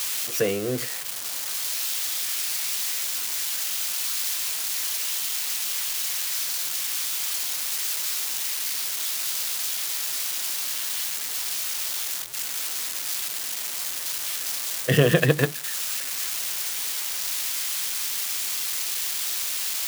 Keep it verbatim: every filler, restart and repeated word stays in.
thing.